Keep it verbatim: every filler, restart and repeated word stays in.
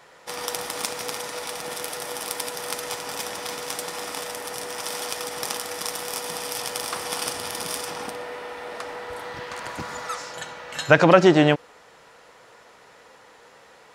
Так обратите внимание.